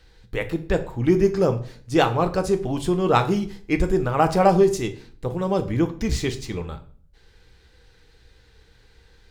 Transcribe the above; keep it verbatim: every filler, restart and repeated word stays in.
প্যাকেটটা খুলে দেখলাম যে আমার কাছে পৌঁছনোর আগেই এটাতে নাড়াচাড়া হয়েছে, তখন আমার বিরক্তির শেষ ছিল না।